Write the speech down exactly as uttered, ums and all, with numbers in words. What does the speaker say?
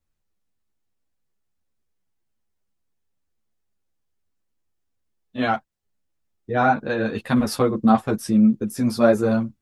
Ja, ja, äh, ich kann das voll gut nachvollziehen, beziehungsweise